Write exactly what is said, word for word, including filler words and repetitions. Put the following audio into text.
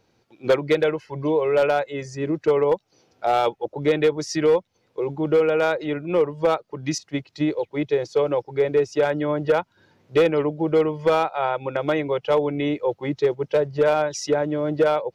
nga lugenda Lufudu, olulala is Lutolo uh, okugenda e Busiro, oluguudo olulala luno oluva ku district okuyita Ensoono okugenda e Syanyonja, then oluguudo oluva uh, mu Namayingo town okuyita e Butajja, Syanyonja